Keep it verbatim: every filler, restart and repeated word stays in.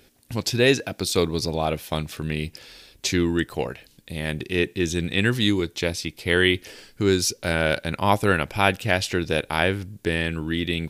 Well, today's episode was a lot of fun for me to record, and it is an interview with Jesse Carey, who is uh, an author and a podcaster that I've been reading